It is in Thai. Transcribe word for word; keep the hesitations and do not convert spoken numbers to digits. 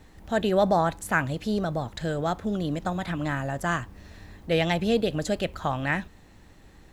พอดีว่าบอสสั่งให้พี่มาบอกเธอว่าพรุ่งนี้ไม่ต้องมาทำงานแล้วจ้ะเดี๋ยวยังไงพี่ให้เด็กมาช่วยเก็บของนะ